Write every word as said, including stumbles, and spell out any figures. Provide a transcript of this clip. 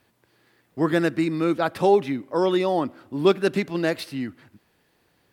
We're going to be moved. I told you early on, look at the people next to you.